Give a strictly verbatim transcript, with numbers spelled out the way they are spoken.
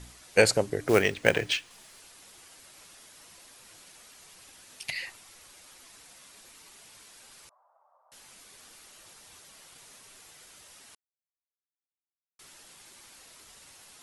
as compared to arranged marriage.